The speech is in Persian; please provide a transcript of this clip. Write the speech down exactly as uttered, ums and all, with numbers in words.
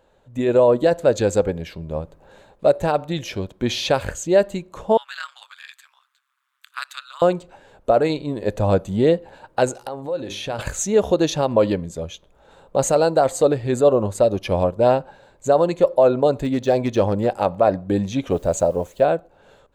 درایت و جذبه نشون داد و تبدیل شد به شخصیتی کاملا قابل اعتماد. حتی لانگ برای این اتحادیه از اموال شخصی خودش هم مایه میذاشت. مثلا در سال هزار و نهصد و چهارده زمانی که آلمان طی جنگ جهانی اول بلژیک رو تصرف کرد،